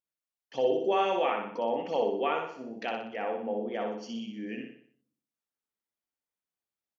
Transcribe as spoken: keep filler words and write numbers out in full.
土瓜灣港島灣附近有冇幼稚園？